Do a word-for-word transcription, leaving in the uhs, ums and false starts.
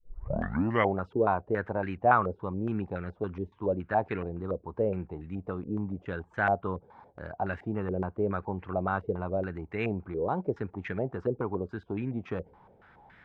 Aveva una sua teatralità, una sua mimica, una sua gestualità che lo rendeva potente, il dito indice alzato eh, alla fine dell'anatema contro la mafia nella Valle dei Templi, o anche semplicemente sempre quello stesso indice